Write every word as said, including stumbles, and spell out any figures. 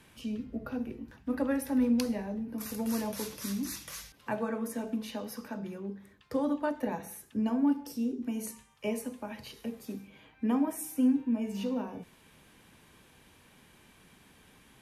o cabelo. Meu cabelo está meio molhado, então eu vou molhar um pouquinho. Agora você vai pentear o seu cabelo todo pra trás. Não aqui, mas essa parte aqui. Não assim, mas de lado.